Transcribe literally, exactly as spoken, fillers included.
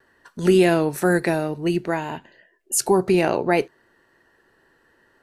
Leo, Virgo, Libra, Scorpio, right?